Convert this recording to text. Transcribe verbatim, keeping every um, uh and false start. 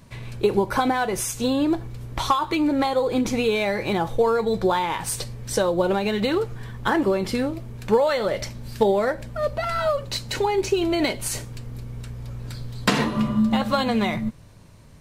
It will come out as steam, popping the metal into the air in a horrible blast. So what am I going to do? I'm going to broil it for about twenty minutes. Have fun in there.